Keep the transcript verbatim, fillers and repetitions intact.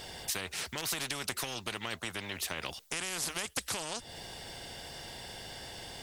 Say, mostly to do with the cold, but it might be the new title. It is Make the Call.